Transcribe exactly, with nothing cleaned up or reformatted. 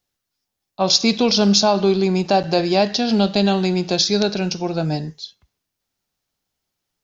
Els títols amb saldo il·limitat de viatges no tenen limitació de transbordaments.